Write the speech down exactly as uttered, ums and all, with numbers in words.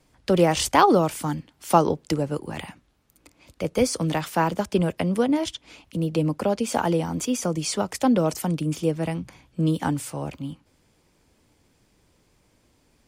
tot die herstel daarvan val op dowe ore. Dit is onregverdig teenoor inwoners en die Demokratiese Alliansie sal die swak standaard van dienslewering nie aanvaar nie.